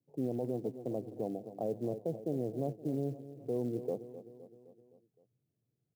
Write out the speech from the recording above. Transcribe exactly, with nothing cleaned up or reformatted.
Nie mogę wytrzymać w domu, a jednocześnie nieznośny był mi gość.